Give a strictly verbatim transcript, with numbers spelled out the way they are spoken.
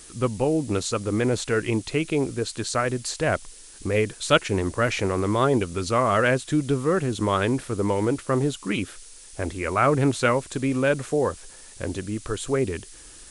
The boldness of the minister in taking this decided step made such an impression on the mind of the Tsar as to divert his mind for the moment from his grief, and he allowed himself to be led forth and to be persuaded.